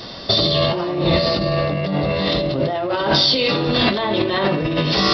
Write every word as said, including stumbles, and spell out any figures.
Well, there are too many memories.